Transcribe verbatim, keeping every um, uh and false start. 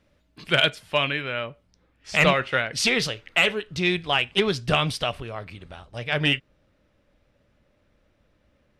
That's funny though. Star and Trek. Seriously, every dude, like, it was dumb stuff we argued about. Like, I mean,